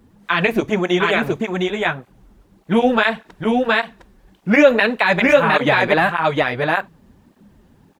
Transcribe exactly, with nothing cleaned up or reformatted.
อ่านหนังสือพิมพ์วันนี้หรือยังหนังสือพิมพ์วันนี้หรือยังรู้ไหมรู้ไหมเรื่องนั้นกลายเป็นเรื่องนั้นกลายเป็นข่าวใหญ่ไปแล้ว